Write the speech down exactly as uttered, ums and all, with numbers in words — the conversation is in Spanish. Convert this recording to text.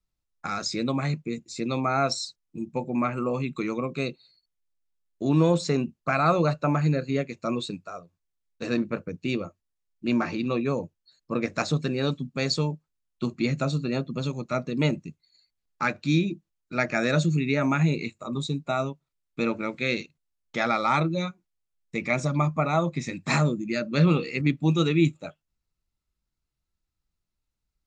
Ah, siendo más, espe- siendo más, un poco más lógico, yo creo que uno sen- parado gasta más energía que estando sentado, desde mi perspectiva, me imagino yo, porque estás sosteniendo tu peso, tus pies están sosteniendo tu peso constantemente. Aquí la cadera sufriría más e- estando sentado, pero creo que, que a la larga te cansas más parado que sentado, diría. Bueno, es mi punto de vista.